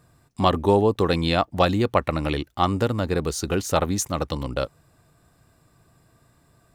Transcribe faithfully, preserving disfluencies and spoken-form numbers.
മർഗോവോ തുടങ്ങിയ വലിയ പട്ടണങ്ങളിൽ അന്തർനഗര ബസുകൾ സർവീസ് നടത്തുന്നുണ്ട്.